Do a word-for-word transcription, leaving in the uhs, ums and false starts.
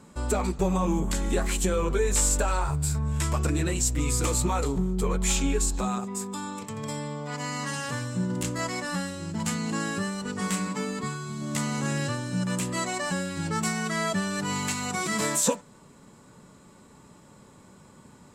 Tam pomalu, jak chtěl by stát, patrně nejspíš z rozmaru, to lepší je spát. Co